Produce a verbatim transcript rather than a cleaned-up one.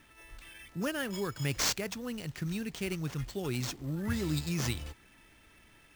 When I Work makes scheduling and communicating with employees really easy.